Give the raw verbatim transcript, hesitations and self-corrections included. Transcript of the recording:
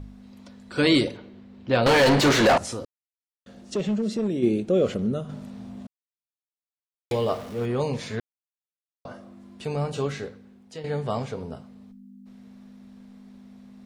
可以，两个人就是两次。健身中心里都有什么呢？多了，有游泳池、乒乓球室、健身房什么的。